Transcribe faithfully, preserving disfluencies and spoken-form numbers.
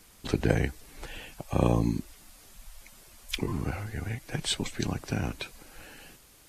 today. Um, that's supposed to be like that.